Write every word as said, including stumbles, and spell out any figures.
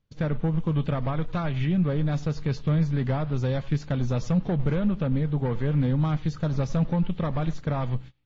Ministério Público do Trabalho está agindo aí nessas questões ligadas aí à fiscalização, cobrando também do governo aí uma fiscalização contra o trabalho escravo.